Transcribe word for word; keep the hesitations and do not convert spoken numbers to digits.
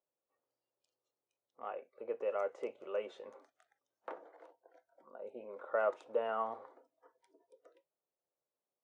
Like, look at that articulation. Like, he can crouch down.